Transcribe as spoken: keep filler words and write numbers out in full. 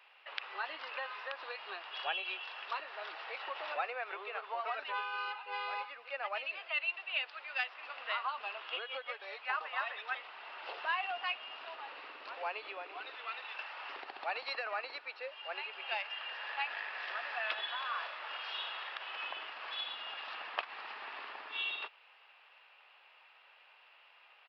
वानी जी just just wait ma'am वानी जी वानी एक फोटो वानी मैम रुकिए ना वानी जी रुकिए ना वानी जी heading to the airport you guys can come there हां मैडम वेट वेट वेट एक यहां पे यहां पे bye row thank you so much वानी जी वानी जी वानी जी वानी जी इधर वानी जी पीछे वानी जी पीछे थैंक यू वानी मैम बाय